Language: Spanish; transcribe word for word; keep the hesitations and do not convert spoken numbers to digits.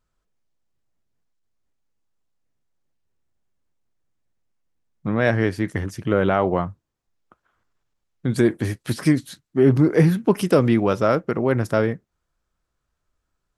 No me vayas a decir que es el ciclo del agua. Entonces, pues, pues que es, es un poquito ambigua, ¿sabes? Pero bueno, está bien.